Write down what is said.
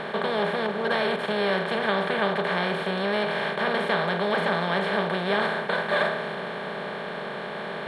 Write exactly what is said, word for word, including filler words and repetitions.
跟我父母住在一起也经常非常不开心，因为他们想的跟我想的完全不一样。